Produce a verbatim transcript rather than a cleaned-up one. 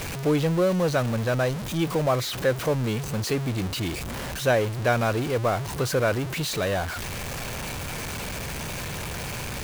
बयजोंबो मोजां मोनजानाय ई-कमार्स प्लेटफर्मनि मोनसे बिदिन्थि जाय दानारि एबा बोसोरारि फिस लाया।